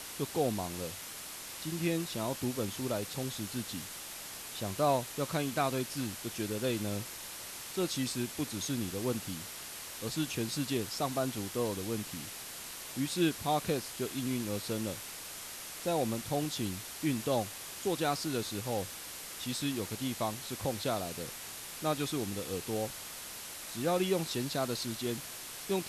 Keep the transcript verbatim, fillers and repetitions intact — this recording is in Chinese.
就够忙了。今天想要读本书来充实自己，想到要看一大堆字就觉得累呢？这其实不只是你的问题，而是全世界上班族都有的问题。于是 Podcast 就应运而生了。在我们通勤、运动、做家事的时候，其实有个地方是空下来的，那就是我们的耳朵。只要利用闲暇的时间，用